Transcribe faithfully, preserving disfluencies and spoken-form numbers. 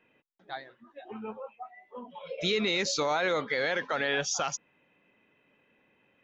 ¿Tiene eso algo que ver con el sazón?